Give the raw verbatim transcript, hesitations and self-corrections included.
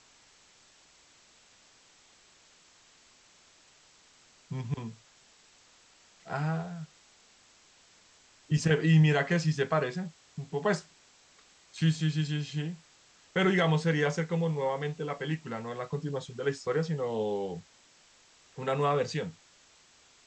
Ujú. Ah, y, se, y mira que sí se parece. Un poco, pues, sí, sí, sí, sí, sí. Pero digamos, sería hacer como nuevamente la película, no la continuación de la historia, sino una nueva versión.